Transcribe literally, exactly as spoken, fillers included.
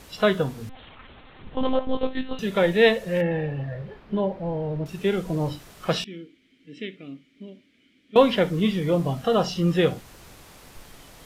したいと思います。この松本龍造集会で、えー、の用いているこの歌集、聖歌のよんひゃくにじゅうよんばん、ただ信ぜよ。